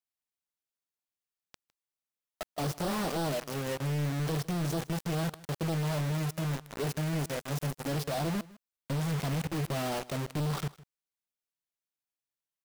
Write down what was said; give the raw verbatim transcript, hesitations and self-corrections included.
الصراحة اه المدرسين بالذات مثلا كده ان هو مثلا اسمه زي مثلا مدرس العربي مثلا كان يكتب فكان في مخ